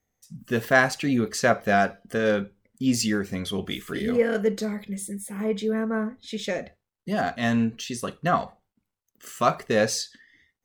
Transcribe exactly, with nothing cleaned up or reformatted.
the faster you accept that, the easier things will be for you. Feel the darkness inside you, Emma. She should. Yeah, and she's like, no, fuck this.